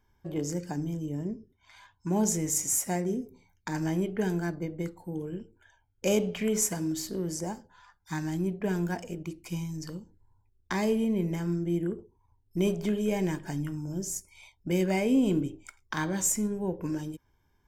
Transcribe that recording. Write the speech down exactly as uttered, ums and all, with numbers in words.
Jose Chameleone, Moses Sali amanyiddwa nga Bebe Cool, Edrisa Musuuza amanyiddwa nga Eddie Kenzo, Irene Nambiru ne Juliana Kanyomozi be bayimbi abasinga okumanya.